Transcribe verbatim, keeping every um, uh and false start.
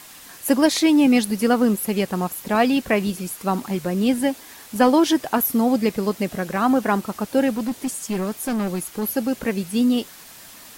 Соглашение между Деловым советом Австралии и правительством Альбанезе заложит основу для пилотной программы, в рамках которой будут тестироваться новые способы проведения